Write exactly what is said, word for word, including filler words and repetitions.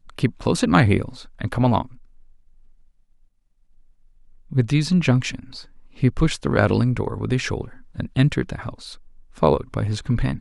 keep close at my heels and come along." With these injunctions, he pushed the rattling door with his shoulder and entered the house, followed by his companion.